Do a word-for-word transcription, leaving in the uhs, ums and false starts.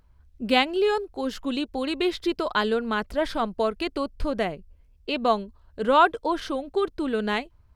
Ganglion কোষগুলি পরিবেষ্টিত আলোর মাত্রা সম্পর্কে তথ্য দেয় এবং রড ও শঙ্কুর তুলনায়।